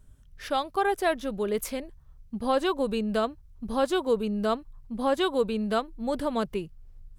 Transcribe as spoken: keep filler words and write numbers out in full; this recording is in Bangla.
শঙ্করাচার্য বলেছেন, ভজ গোবিন্দম্ ভজ গোবিন্দম্ ভজ গোবিন্দম্ মূধমতে।